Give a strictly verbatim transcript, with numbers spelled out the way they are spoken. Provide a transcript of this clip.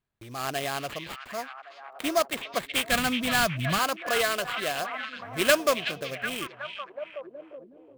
विमानयानसंस्था किमपि स्पष्टीकरणं विना विमानप्रयाणस्य विलम्बं कृतवती।